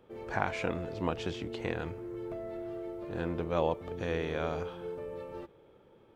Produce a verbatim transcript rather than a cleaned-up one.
passion as much as you can and develop a uh,